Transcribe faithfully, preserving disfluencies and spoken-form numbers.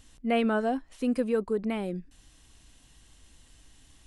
Nay, mother, think of your good name.